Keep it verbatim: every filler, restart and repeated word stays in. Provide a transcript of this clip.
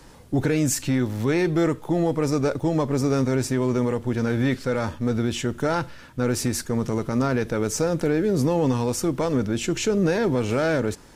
Український вибір кума президента, кума президента Росії Володимира Путіна Віктора Медведчука на російському телеканалі ТВ-центр. І він знову наголосив, пан Медведчук, що не вважає Росію